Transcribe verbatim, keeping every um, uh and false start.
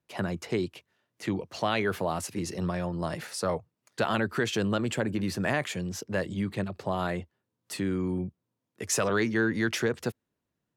can I take to apply your philosophies in my own life? So to honor Christian, let me try to give you some actions that you can apply to accelerate your, your trip to